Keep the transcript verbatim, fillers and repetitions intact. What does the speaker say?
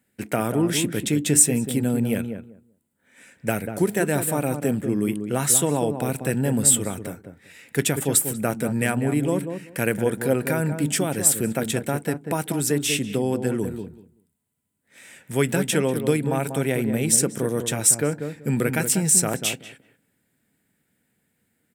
altarul și pe cei ce se închină în el. Dar curtea de afară a templului lasă-o la o parte nemăsurată, căci a fost dată neamurilor care vor călca în picioare sfânta cetate patruzeci și două de luni. Voi da celor doi martori ai mei să prorocească, îmbrăcați în saci,